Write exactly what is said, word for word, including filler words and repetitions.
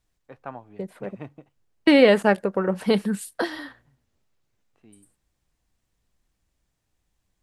estamos bien. Qué suerte. Sí, exacto, por lo menos. Sí.